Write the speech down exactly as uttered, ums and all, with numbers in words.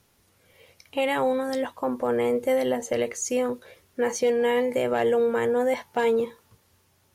Era uno de los componentes de la Selección nacional de balonmano de España.